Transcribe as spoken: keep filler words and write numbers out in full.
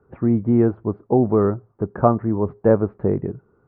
Three years was over, the country was devastated.